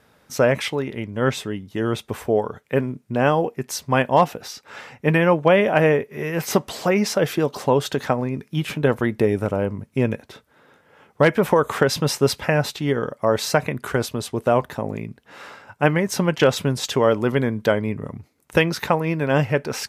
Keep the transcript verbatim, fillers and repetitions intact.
It's actually a nursery years before, and now it's my office. And in a way, I it's a place I feel close to Colleen each and every day that I'm in it. Right before Christmas this past year, our second Christmas without Colleen, I made some adjustments to our living and dining room. Things Colleen and I had